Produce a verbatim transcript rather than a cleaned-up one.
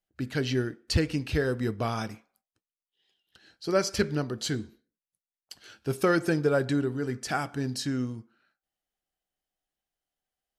because you're taking care of your body. So that's tip number two. The third thing that I do to really tap into